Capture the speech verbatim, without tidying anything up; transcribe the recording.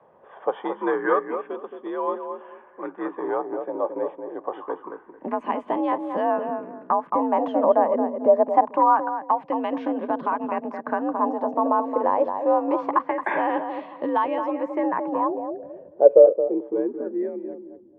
verschiedene Hürden für das Virus und diese Hürden sind noch nicht überschritten. Das heißt dann jetzt, äh, auf den Menschen oder in der Rezeptor auf den Menschen übertragen werden zu können? Können Sie das nochmal vielleicht für mich als äh, Laie so ein bisschen erklären? Also Influenza-Viren